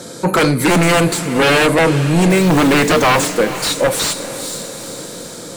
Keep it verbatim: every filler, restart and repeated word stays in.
convenient wherever meaning-related aspects of